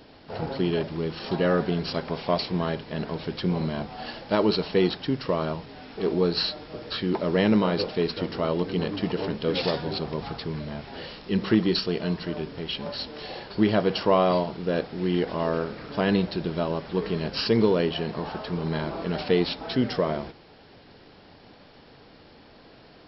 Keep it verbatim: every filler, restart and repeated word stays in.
completed with fludarabine, cyclophosphamide, and ofatumumab. That was a phase two trial. It was to a randomized phase two trial looking at two different dose levels of ofatumumab in previously untreated patients. We have a trial that we are planning to develop looking at single agent ofatumumab in a phase two trial.